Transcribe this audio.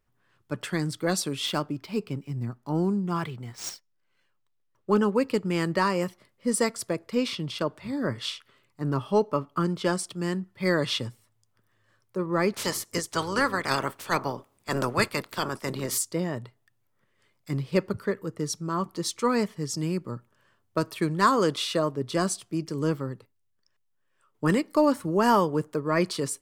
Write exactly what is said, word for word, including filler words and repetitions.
but transgressors shall be taken in their own naughtiness. When a wicked man dieth, his expectation shall perish, and the hope of unjust men perisheth. The righteous is delivered out of trouble, and the wicked cometh in his stead. An hypocrite with his mouth destroyeth his neighbor, but through knowledge shall the just be delivered. When it goeth well with the righteous,